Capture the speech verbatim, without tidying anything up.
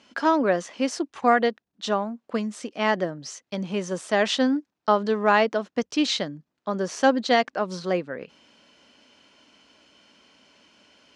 Congress, he supported John Quincy Adams in his assertion of the right of petition on the subject of slavery.